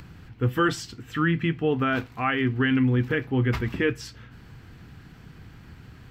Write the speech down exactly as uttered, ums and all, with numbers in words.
The first three people that I randomly pick will get the kits.